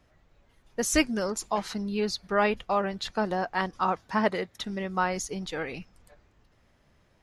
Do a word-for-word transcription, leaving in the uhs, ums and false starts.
The signals often use bright orange color and are padded to minimize injury.